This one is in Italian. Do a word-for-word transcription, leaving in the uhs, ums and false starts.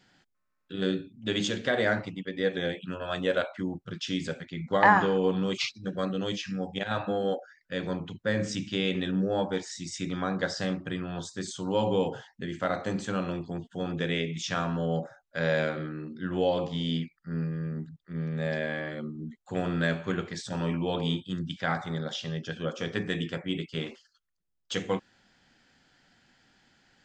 eh, devi cercare anche di vederle in una maniera più precisa, perché Ah, quando noi ci, quando noi ci muoviamo, eh, quando tu pensi che nel muoversi si rimanga sempre in uno stesso luogo, devi fare attenzione a non confondere, diciamo, ehm, luoghi mh, mh, ehm, con quello che sono i luoghi indicati nella sceneggiatura, cioè te devi capire che c'è qualcosa